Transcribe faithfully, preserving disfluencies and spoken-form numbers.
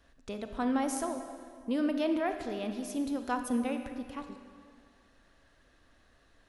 Did, upon my soul. Knew him again directly, and he seemed to have got some very pretty cattle.